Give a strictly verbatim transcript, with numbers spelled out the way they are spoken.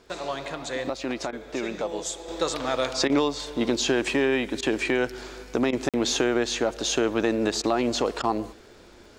Centre line comes in. That's the only time during doubles. Doesn't matter. Singles, you can serve here, you can serve here. The main thing with service, you have to serve within this line so it can't